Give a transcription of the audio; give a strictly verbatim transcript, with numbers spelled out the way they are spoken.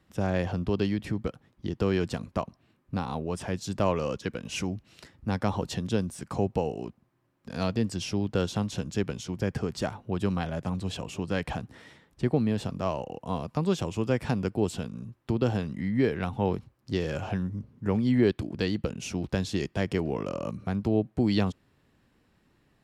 在很多的 YouTuber 也都有讲到，那我才知道了这本书。那刚好前阵子 Kobo 呃电子书的商城这本书在特价，我就买来当做小说在看。结果没有想到，呃，当做小说在看的过程，读得很愉悦，然后也很容易阅读的一本书，但是也带给我了蛮多不一样